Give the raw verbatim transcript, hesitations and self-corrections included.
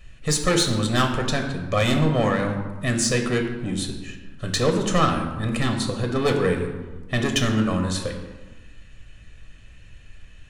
His person was now protected by immemorial and sacred usage, until the tribe and council had deliberated and determined on his fate.